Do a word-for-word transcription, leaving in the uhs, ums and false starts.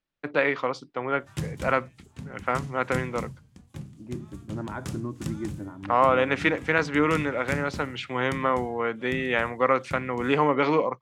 تلاقي خلاص انت مودك اتقلب، فاهم، مية وتمانين درجه جدا. انا معاك في النقطه دي جدا عامه. اه لان في في ناس بيقولوا ان الاغاني مثلا مش مهمه ودي يعني مجرد فن، وليه هما بياخدوا